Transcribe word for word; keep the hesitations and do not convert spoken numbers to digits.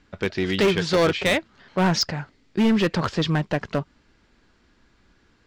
Pety, vidíš, v tej vzorke. Láska, viem, že to chceš mať takto.